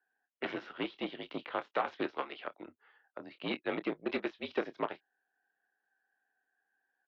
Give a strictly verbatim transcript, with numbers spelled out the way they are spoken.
Es ist richtig, richtig krass, dass wir es noch nicht hatten. Also, ich gehe damit ihr damit ihr wisst, wie ich das jetzt mache.